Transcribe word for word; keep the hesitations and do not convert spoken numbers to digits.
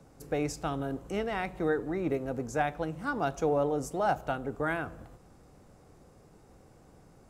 based on an inaccurate reading of exactly how much oil is left underground.